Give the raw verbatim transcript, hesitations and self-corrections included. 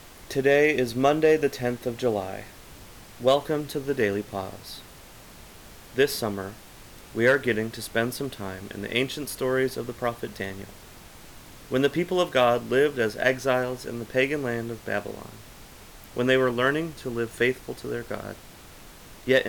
Today is Monday the tenth of July. Welcome to the Daily Pause. This summer, we are getting to spend some time in the ancient stories of the prophet Daniel, when the people of God lived as exiles in the pagan land of Babylon, when they were learning to live faithful to their God, yet